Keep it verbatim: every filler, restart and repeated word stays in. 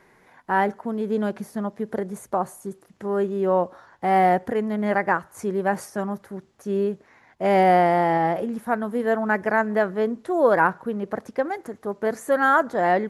Alcuni di noi che sono più predisposti, tipo io, eh, prendono i ragazzi, li vestono tutti eh, e gli fanno vivere una grande avventura. Quindi praticamente il tuo personaggio è il